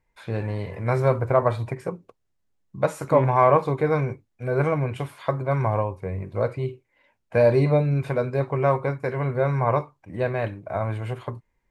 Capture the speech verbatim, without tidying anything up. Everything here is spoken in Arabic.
يعني الناس بقت بتلعب عشان تكسب، بس مم. كمهارات وكده نادرا لما نشوف حد بيعمل مهارات يعني دلوقتي. تقريبا في الأندية كلها وكده تقريبا اللي بيعمل مهارات يامال، أنا مش بشوف حد